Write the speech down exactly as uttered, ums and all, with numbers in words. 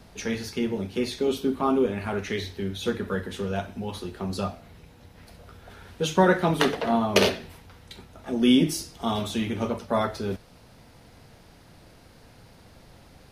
trace this cable in case it goes through conduit, and how to trace it through circuit breakers where that mostly comes up. This product comes with um, leads, um, so you can hook up the product to